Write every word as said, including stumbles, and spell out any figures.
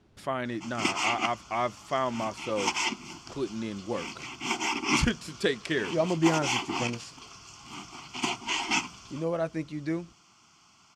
Find it, nah, I, I've, I've found myself putting in work to, to take care of it. Yo, I'm going to be honest with you, Prentice. You know what I think you do?